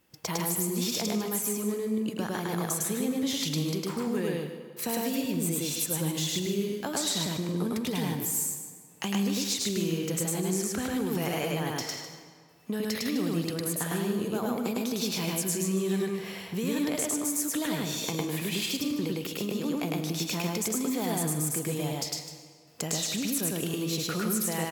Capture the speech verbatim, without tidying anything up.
tanzen Lichtanimationen über eine aus Ringen bestehende Kugel, verweben sich zu einem Spiel aus Schatten und Glanz. Ein Lichtspiel, das an eine Supernova erinnert. Neutrino lädt uns ein, über Unendlichkeit zu sinnieren, während es uns zugleich einen flüchtigen Blick in die Unendlichkeit des Universums gewährt. Das spielzeugähnliche Kunstwerk